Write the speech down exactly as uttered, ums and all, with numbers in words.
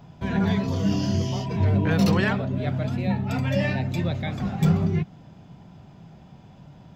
Y aparecía la Chiva Casa.